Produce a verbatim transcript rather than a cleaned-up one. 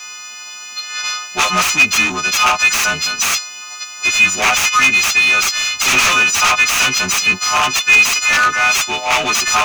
What must we do with a topic sentence? If you've watched previous videos, to deliver the topic sentence in prompt-based paragraphs will always accomplish